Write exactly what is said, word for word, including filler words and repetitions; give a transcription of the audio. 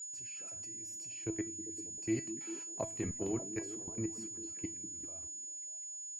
atheistische Religiosität auf dem Boden des Humanismus gegenüber.